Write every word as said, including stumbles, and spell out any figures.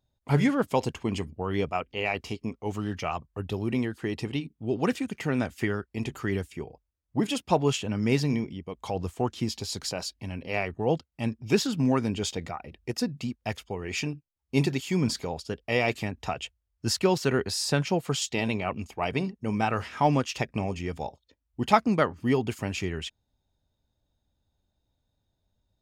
Have you ever felt a twinge of worry about A I taking over your job or diluting your creativity? Well, what if you could turn that fear into creative fuel? We've just published an amazing new ebook called The Four Keys to Success in an A I World, and this is more than just a guide. It's a deep exploration into the human skills that A I can't touch, the skills that are essential for standing out and thriving, no matter how much technology evolves. We're talking about real differentiators.